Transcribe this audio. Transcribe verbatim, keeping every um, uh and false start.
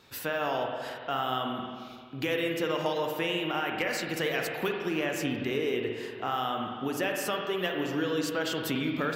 fell, um, get into the Hall of Fame, I guess you could say as quickly as he did. Um, was that something that was really special to you personally?